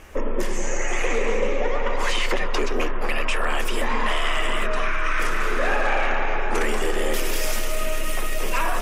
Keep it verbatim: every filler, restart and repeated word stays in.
What are you gonna do to me? I'm gonna drive you mad. Breathe it in.